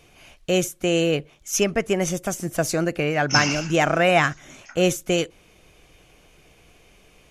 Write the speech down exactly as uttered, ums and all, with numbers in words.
este, siempre tienes esta sensación de querer ir al baño, diarrea, este...